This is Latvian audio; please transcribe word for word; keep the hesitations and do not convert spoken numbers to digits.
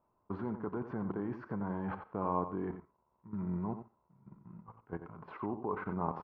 Zinu, ka decembrī izskanēja tādi, nu, teikt, tādas šūpošanās